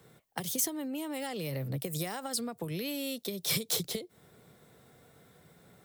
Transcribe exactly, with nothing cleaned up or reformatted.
αρχίσαμε μία μεγάλη έρευνα και διάβασμα πολύ και και και και